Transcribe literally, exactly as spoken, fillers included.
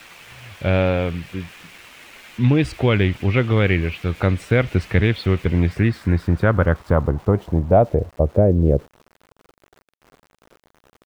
Мы с Колей уже говорили, что концерты, скорее всего, перенеслись на сентябрь-октябрь. Точной даты пока нет.